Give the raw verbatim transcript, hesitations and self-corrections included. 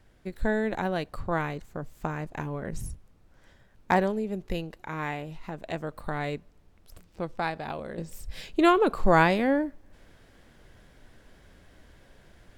occurred, I like cried for five hours. I don't even think I have ever cried for five hours. You know, I'm a crier.